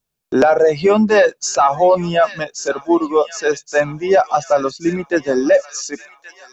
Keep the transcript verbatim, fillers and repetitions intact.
La región de Sajonia-Merseburgo se extendía hasta los límites de Leipzig.